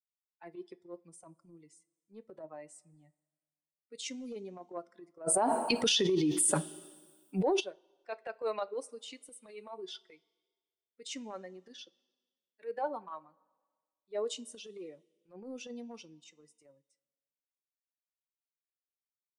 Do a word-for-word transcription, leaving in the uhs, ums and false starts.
а веки плотно сомкнулись, не подаваясь мне. Почему я не могу открыть глаза и пошевелиться? Боже, как такое могло случиться с моей малышкой? Почему она не дышит? Рыдала мама. Я очень сожалею, но мы уже не можем ничего сделать.